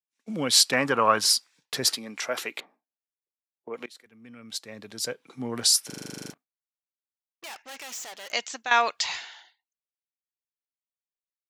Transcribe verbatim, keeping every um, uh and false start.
almost standardise testing in traffic, or at least get a minimum standard. Is that more or less the... Yeah, like I said, it's about